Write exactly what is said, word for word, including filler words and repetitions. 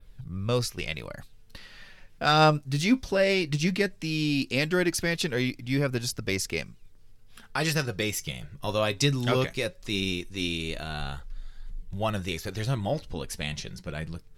mostly anywhere. Um, did you play? Did you get the Android expansion, or you, do you have the, just the base game? I just have the base game. Although I did look okay. at the the uh, one of the there's not multiple expansions, but I looked